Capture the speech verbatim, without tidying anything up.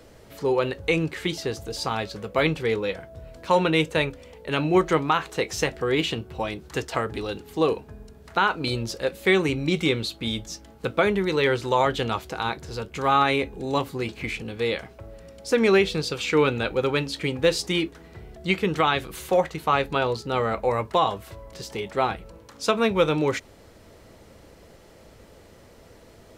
flow and increases the size of the boundary layer, culminating in a more dramatic separation point to turbulent flow. That means at fairly medium speeds, the boundary layer is large enough to act as a dry, lovely cushion of air. Simulations have shown that with a windscreen this steep, you can drive forty-five miles an hour or above to stay dry. Something with a more